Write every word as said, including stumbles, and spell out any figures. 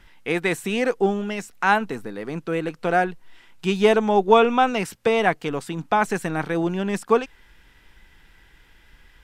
es decir, un mes antes del evento electoral. Guillermo Waldman espera que los impases en las reuniones colectivas